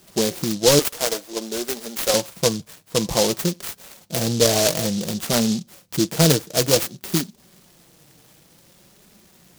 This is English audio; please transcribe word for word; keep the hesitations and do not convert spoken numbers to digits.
where he was kind of removing himself from, from politics and, uh, and and trying to kind of, I guess, keep